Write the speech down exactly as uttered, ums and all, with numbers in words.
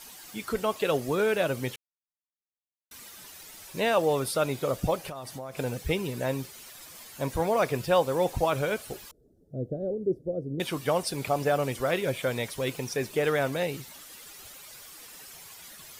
You could not get a word out of Mitch. Now, all of a sudden, he's got a podcast mic and an opinion, and and from what I can tell, they're all quite hurtful. Okay, I wouldn't be surprised if Mitchell Johnson comes out on his radio show next week and says, "Get around me."